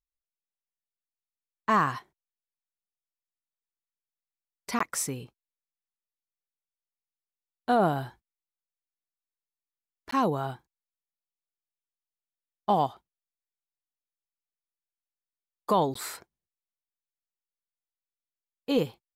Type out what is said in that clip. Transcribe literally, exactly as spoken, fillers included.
A. Taxi. Er. Power. O. Golf. I.